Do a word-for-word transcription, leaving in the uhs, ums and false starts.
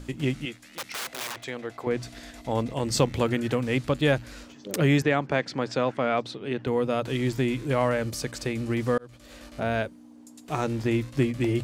you, you, you drop two hundred quid on, on some plugin you don't need. But yeah, I use the Ampex myself. I absolutely adore that. I use the, the R M sixteen reverb uh, and the, the, the